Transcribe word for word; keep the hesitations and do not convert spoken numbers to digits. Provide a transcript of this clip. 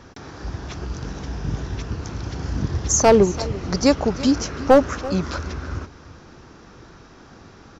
салют где купить поп ип